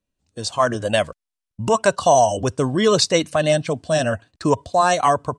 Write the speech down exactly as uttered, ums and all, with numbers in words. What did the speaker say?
is harder than ever. Book a call with the Real Estate Financial Planner to apply our proprietary